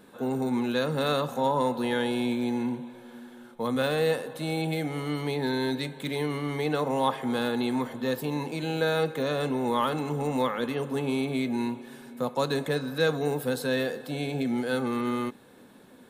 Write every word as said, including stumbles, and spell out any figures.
هم لها خاضعين وما يأتيهم من ذكر من الرحمن محدث إلا كانوا عنه معرضين فقد كذبوا فسيأتيهم أنباء